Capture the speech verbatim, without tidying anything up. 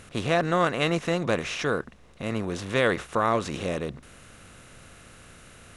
He hadn't on anything but a shirt, and he was very frowsy-headed.